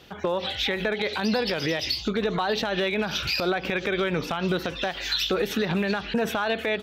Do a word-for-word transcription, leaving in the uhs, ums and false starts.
तो शेल्टर के अंदर कर दिया है, क्योंकि जब बारिश आ जाएगी ना तो अल्लाह खैर कर कोई नुकसान भी हो सकता है। तो इसलिए हमने ना अपने सारे पेड़